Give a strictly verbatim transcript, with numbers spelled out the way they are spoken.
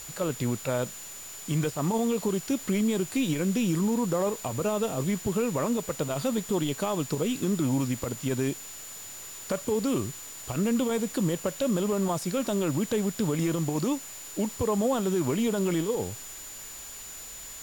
கலட்டிவிட்டார். இந்த சம்பவங்கள் குறித்து பிரீமியருக்கு இரண்டு இருநூறு டாலர் அபராத அறிவிப்புகள் வழங்கப்பட்டதாக விக்டோரிய காவல்துறை இன்று உறுதிப்படுத்தியது. தற்போது பன்னெண்டு வயதுக்கு மேற்பட்ட மெல்பர்ன் வாசிகள் தங்கள் வீட்டை விட்டு வெளியேறும் போது உட்புறமோ அல்லது வெளியிடங்களிலோ